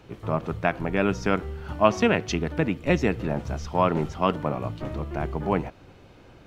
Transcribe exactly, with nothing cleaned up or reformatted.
Itt tartották meg először, a szövetséget pedig ezerkilencszázharminchatban alakították a Bonyhádon.